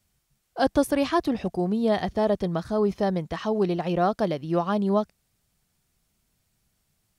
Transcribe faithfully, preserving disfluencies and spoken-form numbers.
التصريحات الحكومية أثارت المخاوف من تحول العراق الذي يعاني